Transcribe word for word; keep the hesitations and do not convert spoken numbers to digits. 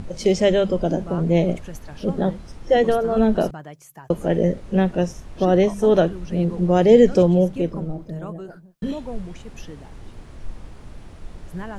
駐車場とかだったんで、駐車場のなんか、とかで、なんかバレそうだ、バレると思うけどなと思いながら。